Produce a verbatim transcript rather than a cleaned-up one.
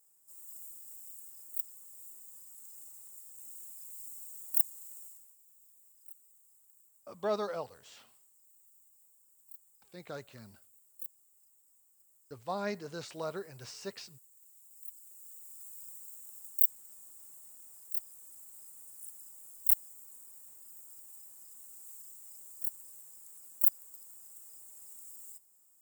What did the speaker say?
Uh, brother elders, I think I can divide this letter into six.